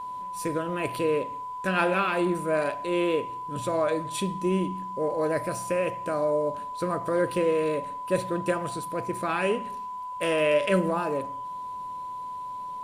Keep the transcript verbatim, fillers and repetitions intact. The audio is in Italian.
secondo me che tra live e non so il C D o, o la cassetta o insomma quello che, che ascoltiamo su Spotify è, è uguale.